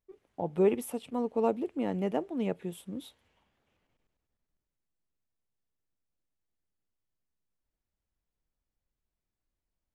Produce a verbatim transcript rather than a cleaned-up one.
O böyle bir saçmalık olabilir mi ya? Neden bunu yapıyorsunuz?